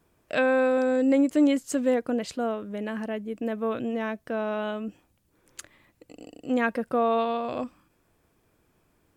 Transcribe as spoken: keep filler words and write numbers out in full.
Uh, není to nic, co by jako nešlo vynahradit nebo nějak, uh, nějak jako